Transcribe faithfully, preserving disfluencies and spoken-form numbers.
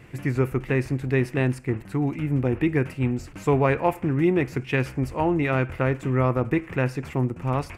deserve a place in today's landscape too, even by bigger teams. So while often remake suggestions only are applied to rather big classics from the past,